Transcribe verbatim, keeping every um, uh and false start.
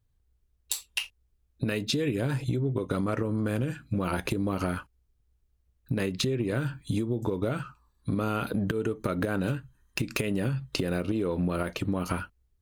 Nigeria yubo goga marom mene mwaka ki mwaka. Nigeria yubo goga ma dodo pa Ghana ki Kenya tyen aryo mwaka ki mwaka.